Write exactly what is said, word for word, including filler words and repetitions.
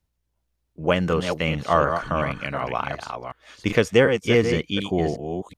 when those things are occurring in our lives. Because there is an equal